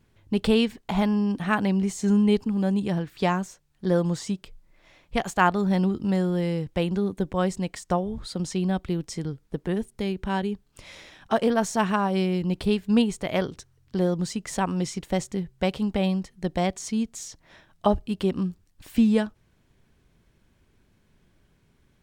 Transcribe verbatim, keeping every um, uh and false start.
Nick Cave, han har nemlig siden nitten nioghalvfjerds lavet musik. Her startede han ud med øh, bandet The Boys Next Door, som senere blev til The Birthday Party. Og ellers så har øh, Nick Cave mest af alt lavet musik sammen med sit faste backing band, The Bad Seeds, op igennem fire